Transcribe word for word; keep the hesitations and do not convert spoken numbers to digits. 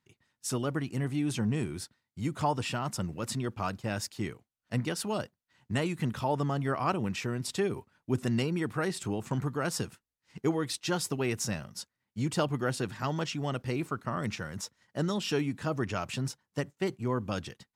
Celebrity interviews or news, you call the shots on what's in your podcast queue. And guess what? Now you can call them on your auto insurance too, with the Name Your Price tool from Progressive. It works just the way it sounds. You tell Progressive how much you want to pay for car insurance, and they'll show you coverage options that fit your budget.